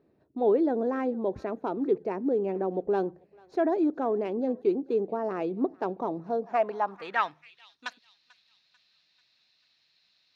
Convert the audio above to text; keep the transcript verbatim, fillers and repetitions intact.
Mỗi lần like, một sản phẩm được trả mười nghìn đồng một lần. Sau đó yêu cầu nạn nhân chuyển tiền qua lại, mất tổng cộng hơn hai mươi lăm tỷ đồng. Mặc